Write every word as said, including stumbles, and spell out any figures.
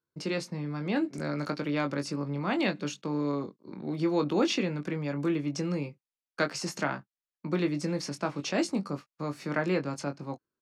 Интересный момент, э, на который я обратила внимание, то, что у его дочери, например, были введены, как и сестра, были введены в состав участников в феврале двадцатого